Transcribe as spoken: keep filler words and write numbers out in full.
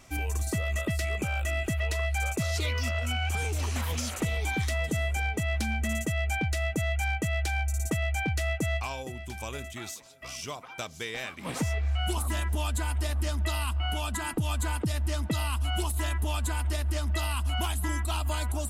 Forza Nacional. Alto-falantes J B L. Você pode até tentar, pode, pode até tentar. Você pode até tentar, mas nunca vai conseguir.